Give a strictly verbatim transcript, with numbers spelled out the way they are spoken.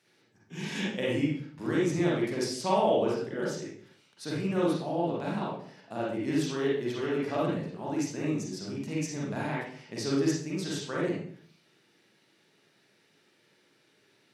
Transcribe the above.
And he brings him because Saul was a Pharisee. So he knows all about uh, the Israel, Israeli covenant and all these things. And so he takes him back. And so these things are spreading.